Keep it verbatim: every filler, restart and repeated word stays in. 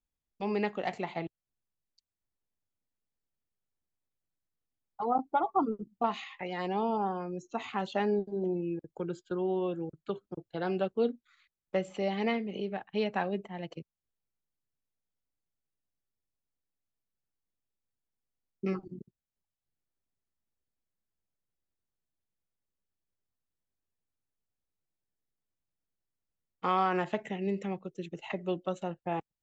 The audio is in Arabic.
المهم ناكل اكله حلوه. هو الصراحه مش صح، يعني هو مش صح عشان الكوليسترول والتخن والكلام ده كله. بس هنعمل ايه بقى، هي اتعودت على كده. مم. اه انا فاكره ان انت ما كنتش بتحب البصل فعلا.